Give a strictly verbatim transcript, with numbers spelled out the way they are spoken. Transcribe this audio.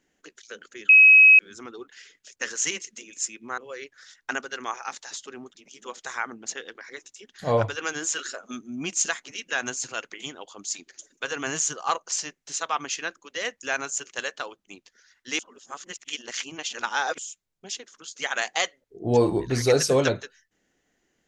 في في زي ما تقول في تغذيه الدي ال سي، بمعنى هو ايه، انا بدل ما افتح ستوري مود جديد وافتح اعمل مسا... حاجات كتير، اه. بدل ما انزل خ... مية سلاح جديد لا انزل اربعين او خمسين، بدل ما انزل أر... ست سبع ماشينات جداد لا انزل ثلاثه او اثنين. ليه؟ فلوس تجي اللخينه شلعه، ماشي الفلوس دي على قد وبالظبط الحاجات لسه اللي اقول انت لك، بت...